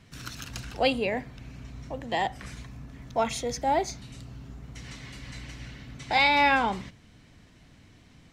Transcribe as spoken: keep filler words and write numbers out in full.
Right here. Look at that. Watch this, guys. Bam!